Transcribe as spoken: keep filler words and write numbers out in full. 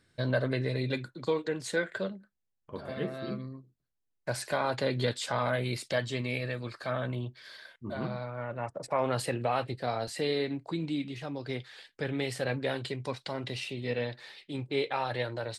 e andare a vedere il Golden Circle, Ok, sì. ehm, cascate, ghiacciai, spiagge nere, vulcani, eh, Mhm. la fauna selvatica. Se- quindi diciamo che per me sarebbe anche importante scegliere in che area andare a